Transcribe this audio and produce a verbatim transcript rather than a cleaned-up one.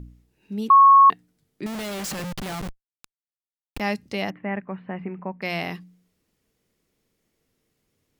miten yleisöt ja käyttäjät verkossa esim. Kokee